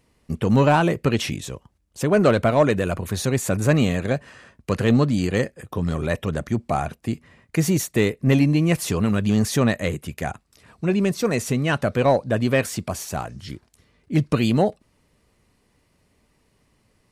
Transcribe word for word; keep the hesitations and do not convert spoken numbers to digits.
morale preciso. Seguendo le parole della professoressa Zanier, potremmo dire, come ho letto da più parti, che esiste nell'indignazione una dimensione etica, una dimensione segnata però da diversi passaggi. Il primo